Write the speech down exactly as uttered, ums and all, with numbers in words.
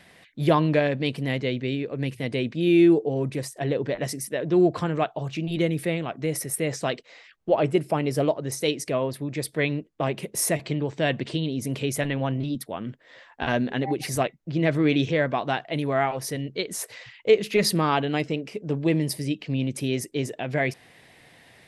younger making their debut or making their debut or just a little bit less. They're all kind of like, oh, do you need anything like this, this, this? Like what I did find is a lot of the States girls will just bring like second or third bikinis in case anyone needs one. Um, and it, which is like, you never really hear about that anywhere else. And it's, it's just mad. And I think the women's physique community is, is a very